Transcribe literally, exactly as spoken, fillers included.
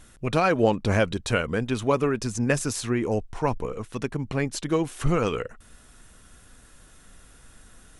What I want to have determined is whether it is necessary or proper for the complaints to go further.